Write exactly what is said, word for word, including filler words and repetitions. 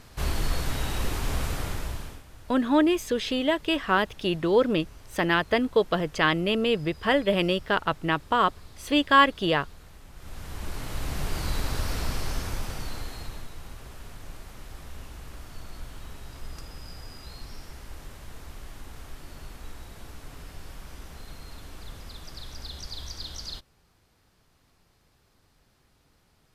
उन्होंने सुशीला के हाथ की डोर में सनातन को पहचानने में विफल रहने का अपना पाप स्वीकार किया।